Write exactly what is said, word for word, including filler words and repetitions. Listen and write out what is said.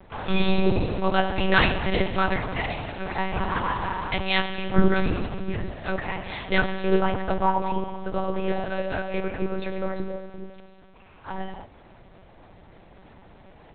Mm, well, that'd be nice. It is Mother's Day, okay? And yes, we're rooming. Okay. Now, do you like the volley, the volley, uh, favorite composer of yours? Uh,